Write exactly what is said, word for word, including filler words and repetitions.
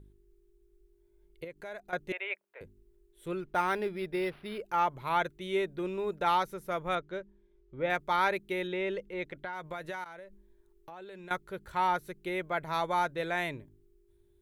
एकर अतिरिक्त, सुल्तान विदेशी आ भारतीय दुनू दाससभक व्यापार के लेल एकटा बजार, अल नख्खास के बढ़ावा देलनि।